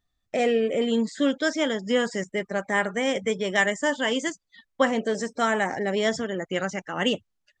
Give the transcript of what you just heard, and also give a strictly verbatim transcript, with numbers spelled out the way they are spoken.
el, el insulto hacia los dioses, de tratar de, de llegar a esas raíces, pues entonces toda la, la vida sobre la tierra se acabaría.